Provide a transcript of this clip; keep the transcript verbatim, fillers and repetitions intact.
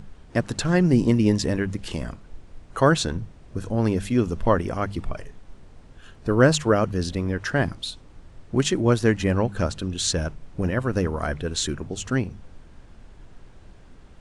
At the time the Indians entered the camp, Carson, with only a few of the party, occupied it. The rest were out visiting their traps, which it was their general custom to set whenever they arrived at a suitable stream.